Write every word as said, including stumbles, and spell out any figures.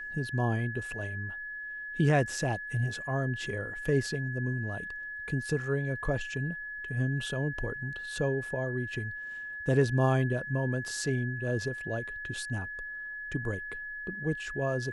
his mind aflame. He had sat in his armchair, facing the moonlight, considering a question to him so important, so far-reaching, that his mind at moments seemed as if like to snap, to break, but which was